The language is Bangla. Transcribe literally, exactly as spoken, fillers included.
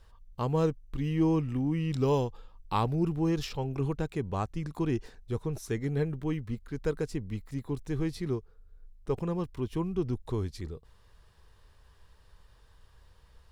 আমার প্রিয় লুই ল 'আমুর' বইয়ের সংগ্রহটাকে বাতিল করে যখন সেকেন্ডহ্যান্ড বই বিক্রেতার কাছে বিক্রি করতে হয়েছিল, তখন আমার প্রচণ্ড দুঃখ হয়েছিল।